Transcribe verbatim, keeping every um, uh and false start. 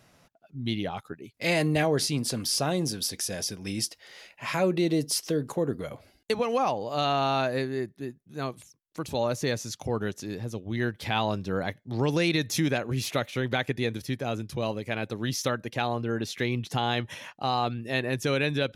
mediocrity. And now we're seeing some signs of success, at least. How did its third quarter go? It went well. Uh, it, it, it, you know, first of all, SAS's quarter, it's, it has a weird calendar related to that restructuring back at the end of two thousand twelve. They kind of had to restart the calendar at a strange time. Um, and, and so it ended up